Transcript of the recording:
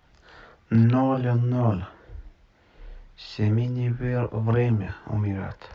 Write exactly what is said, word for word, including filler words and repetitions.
ноль ноль. Семейное время умирать.